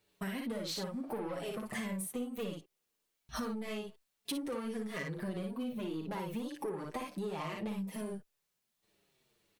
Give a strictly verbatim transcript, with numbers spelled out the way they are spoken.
hóa đời sống của Epoch Times tiếng Việt. Hôm nay, chúng tôi hân hạnh gửi đến quý vị bài viết của tác giả Đan Thư.